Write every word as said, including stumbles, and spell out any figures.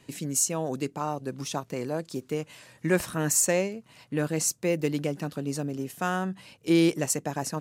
Définition au départ de Bouchard-Taylor qui était le français, le respect de l'égalité entre les hommes et les femmes et la séparation